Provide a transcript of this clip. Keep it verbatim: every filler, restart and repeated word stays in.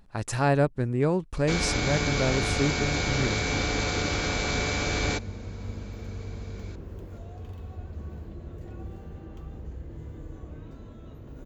I tied up in the old place and reckoned I would sleep in the canoe.